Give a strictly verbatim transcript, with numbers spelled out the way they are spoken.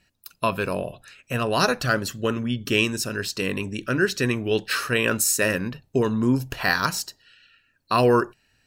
of it all. And a lot of times when we gain this understanding, the understanding will transcend or move past our